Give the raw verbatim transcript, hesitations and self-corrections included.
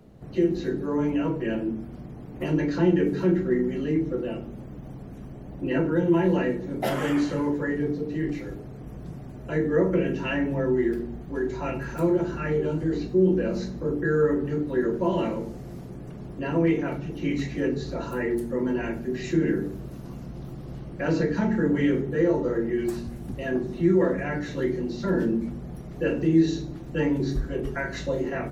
kids are growing up in and the kind of country we leave for them. Never in my life have I been so afraid of the future. I grew up in a time where we were taught how to hide under school desks for fear of nuclear fallout. Now we have to teach kids to hide from an active shooter. As a country, we have failed our youth, and few are actually concerned that these things could actually happen.